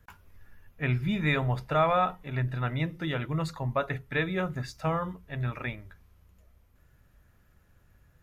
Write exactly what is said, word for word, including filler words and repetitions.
El vídeo mostraba el entrenamiento y algunos combates previos de Storm en el ring.